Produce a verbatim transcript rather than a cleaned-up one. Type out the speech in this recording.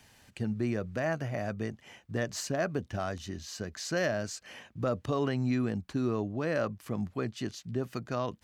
can be a bad habit that sabotages success by pulling you into a web from which it's difficult